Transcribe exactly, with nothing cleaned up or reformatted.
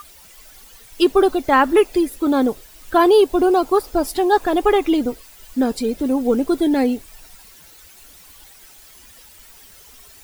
ఇప్పుడు ఒక టాబ్లెట్ తీసుకున్నాను, కానీ ఇప్పుడు నాకు స్పష్టంగా కనపడట్లేదు. నా చేతులు వణుకుతున్నాయి.